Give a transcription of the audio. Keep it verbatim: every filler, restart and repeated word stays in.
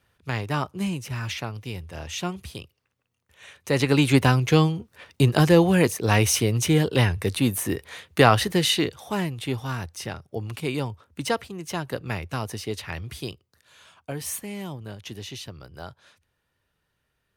买到那家商店的商品。在这个例句当中 in other words 来衔接两个句子，表示的是换句话讲，我们可以用比较便宜的价格买到这些产品。而 sell 呢，指的是什么呢？